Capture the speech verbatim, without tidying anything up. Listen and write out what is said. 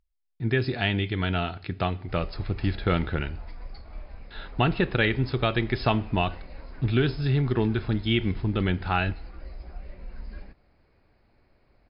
in der Sie einige meiner Gedanken dazu vertieft hören können. Manche traden sogar den Gesamtmarkt und lösen sich im Grunde von jedem fundamentalen